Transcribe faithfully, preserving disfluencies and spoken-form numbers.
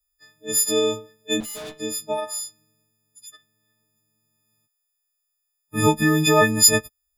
is still inside this box. We hope you enjoyed this episode.